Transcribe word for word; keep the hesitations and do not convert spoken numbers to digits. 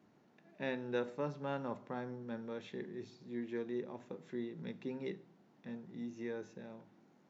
and the first month of prime membership is usually offered free making IT an easier sell